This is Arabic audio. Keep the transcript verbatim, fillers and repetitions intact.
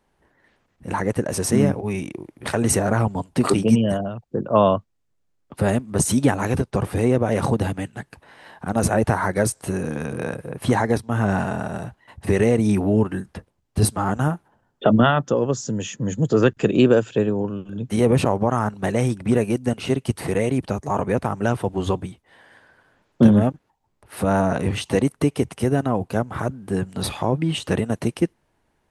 الحاجات الاساسيه، امم. ويخلي سعرها منطقي جدا. والدنيا في ال- اه فاهم؟ بس يجي على الحاجات الترفيهيه بقى ياخدها منك. انا ساعتها حجزت آه، في حاجه اسمها فيراري وورلد، تسمع عنها؟ سمعت اه، بس مش مش متذكر ايه بقى فراري وورلد دي. دي يا باشا عباره عن ملاهي كبيره جدا، شركه فيراري بتاعت العربيات عاملاها في ابو ظبي. امم. تمام. فاشتريت تيكت كده انا وكام حد من اصحابي، اشترينا تيكت.